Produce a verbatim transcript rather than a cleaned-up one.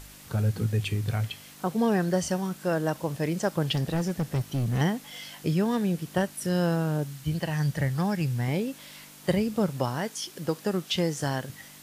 alături de cei dragi. Acum mi-am dat seama că la conferința Concentrează-te pe tine, eu am invitat dintre antrenorii mei trei bărbați, doctorul Cezar,